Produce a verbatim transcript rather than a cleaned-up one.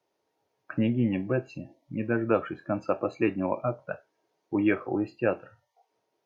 Княгиня Бетси, не дождавшись конца последнего акта, уехала из театра.